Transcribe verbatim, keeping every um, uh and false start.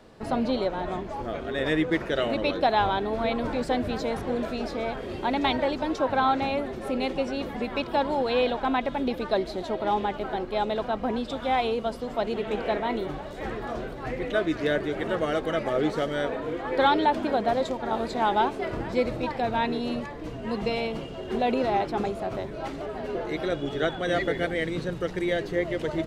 સમજી લેવાનો અને એને રિપીટ કરાવવાનું રિપીટ કરાવવાનું એનું ટ્યુશન ફી છે, સ્કૂલ ફી છે અને મેન્ટલી પણ છોકરાઓને સિનિયર કેજી રિપીટ કરવું એ લોકો માટે પણ ડિફિકલ્ટ છે, છોકરાઓ માટે પણ કે અમે લોકો ભણી ચૂક્યા એ વસ્તુ ફરી રિપીટ કરવાની. કેટલા વિદ્યાર્થીઓ કેટલા બાળકોના ભાવિ સામે? ત્રણ લાખથી વધારે છોકરાઓ છે આવા જે રિપીટ કરવાની મુદ્દે લડી રહ્યા છે અમારી સાથે. એકલા ગુજરાતમાં જ આ પ્રકારની એડમિશન પ્રક્રિયા છે કે પછી